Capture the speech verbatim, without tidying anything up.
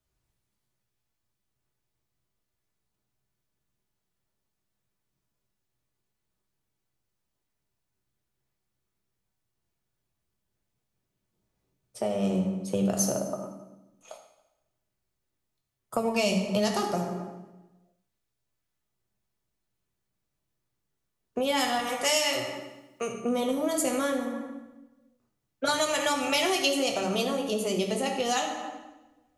Sí, sí pasó. ¿Cómo que? ¿En la tapa? Mira, realmente mm, menos de una semana. No, no, me- no, menos de quince días, perdón, menos de quince días. Yo pensaba que iba a dar